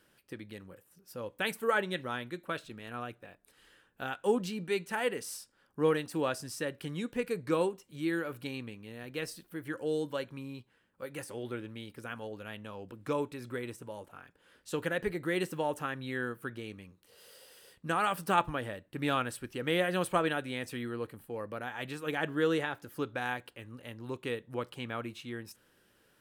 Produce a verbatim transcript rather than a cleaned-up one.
to begin with. So thanks for writing in, Ryan. Good question, man. I like that. Uh, O G Big Titus wrote into us and said, can you pick a GOAT year of gaming? And I guess if you're old like me, or I guess older than me because I'm old and I know, but GOAT is greatest of all time. So can I pick a greatest of all time year for gaming? Not off the top of my head, to be honest with you. Maybe I know it's probably not the answer you were looking for, but I, I just like I'd really have to flip back and, and look at what came out each year. And